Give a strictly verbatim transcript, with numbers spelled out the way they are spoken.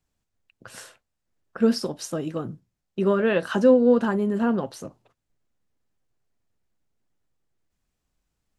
그럴 수 없어, 이건. 이거를 가지고 다니는 사람은 없어.